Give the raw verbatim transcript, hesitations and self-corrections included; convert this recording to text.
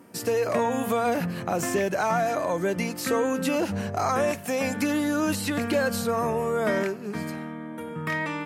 Stay over, I said I already told you. I think that you should get some rest.